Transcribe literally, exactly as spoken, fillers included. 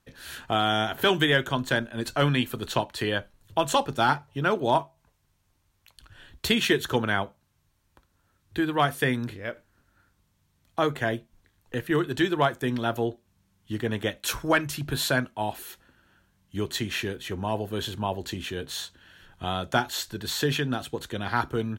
Uh, film video content, and it's only for the top tier. On top of that, you know what? T-shirts coming out. Do the right thing. Yep. Okay. If you're at the do the right thing level, you're going to get twenty percent off your T-shirts, your Marvel versus Marvel T-shirts. Uh, that's the decision. That's what's going to happen.